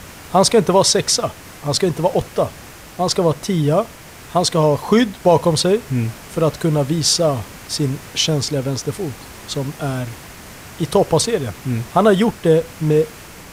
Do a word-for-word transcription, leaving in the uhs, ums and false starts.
Han ska inte vara sexa. Han ska inte vara åtta. Han ska vara tia. Han ska ha skydd bakom sig mm. för att kunna visa sin känsliga vänsterfot som är i topp av serien. Mm. Han har gjort det med